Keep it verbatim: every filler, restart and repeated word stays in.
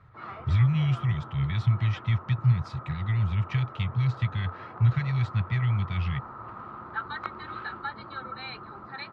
Взрывное устройство весом почти в пятнадцать килограмм взрывчатки и пластика находилось на первом этаже.